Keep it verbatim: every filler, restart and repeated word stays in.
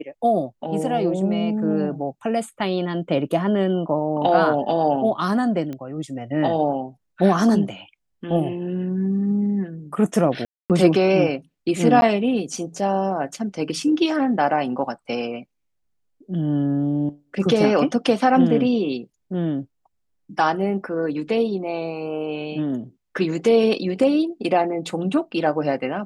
어, 이스라엘 요즘에 그, 어, 뭐, 팔레스타인한테 이렇게 하는 어, 거가, 어, 어. 안 한다는 거야, 요즘에는. 어, 어, 안 그럼, 한대. 어, 음, 그렇더라고. 요즘, 응, 되게, 응, 이스라엘이 진짜 참 되게 신기한 나라인 것 같아. 음, 그렇게 그게 생각해? 어떻게 응, 사람들이 응, 나는 그 유대인의 응, 그 유대, 유대인이라는 종족이라고 해야 되나?